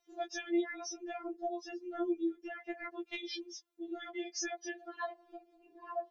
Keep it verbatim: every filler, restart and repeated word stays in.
Attorney Allison Davenport says no new jacket applications will now be accepted.